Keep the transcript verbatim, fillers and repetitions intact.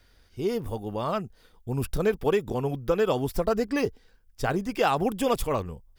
হে ভগবান, অনুষ্ঠানের পরে গণউদ্যানের অবস্থাটা দেখলে? চারিদিকে আবর্জনা ছড়ানো।